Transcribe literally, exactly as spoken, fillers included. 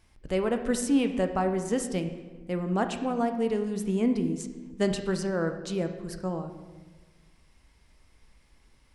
but they would have perceived that by resisting, they were much more likely to lose the Indies than to preserve Guipúzcoa.